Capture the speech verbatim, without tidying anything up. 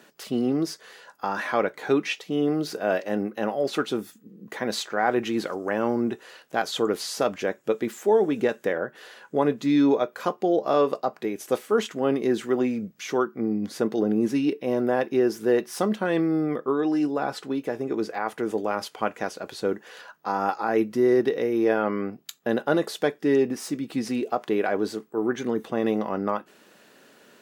teams, uh, how to coach teams, uh, and, and all sorts of kind of strategies around that sort of subject. But before we get there, I want to do a couple of updates. The first one is really short and simple and easy, and that is that sometime early last week, I think it was after the last podcast episode, uh, I did a um, an unexpected C B Q Z update. I was originally planning on not